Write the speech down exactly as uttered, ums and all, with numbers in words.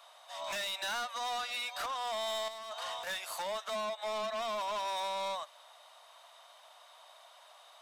نینوایی کن ای خدا ما را